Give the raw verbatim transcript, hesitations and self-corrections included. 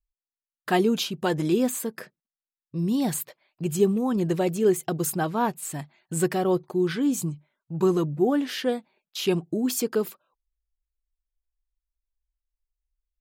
Колючий подлесок, мест, где Моне доводилось обосноваться за короткую жизнь, было больше, чем усиков